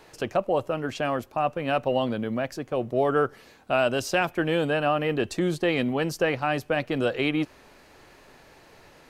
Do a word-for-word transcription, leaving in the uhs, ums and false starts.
A couple of thunder showers popping up along the New Mexico border uh, this afternoon, then on into Tuesday and Wednesday, highs back into the eighties.